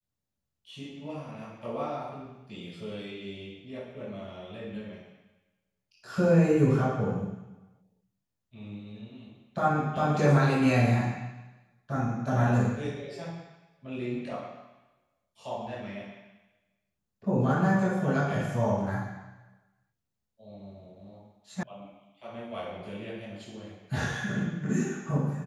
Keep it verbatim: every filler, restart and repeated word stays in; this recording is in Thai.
คิดว่านะครับแต่ว่าคุณตีเคยเรียกเพื่อนมาเล่นด้วยไหมเคยอยู่ครับผมอืมตอนตอนเจอมาเลเนียอย่างเงี้ยตอนตอนนั้นเลย PlayStation มันลิงก์กับคอมได้ไหมอ่ะผมว่าน่าจะคนละแพลตฟอร์มนะอ๋อวันถ้าไม่ไหวผมจะเรียกให้มาช่วย ผม